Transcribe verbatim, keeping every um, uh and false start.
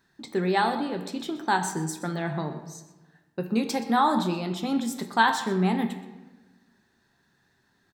to the reality of teaching classes from their homes. With new technology and changes to classroom management,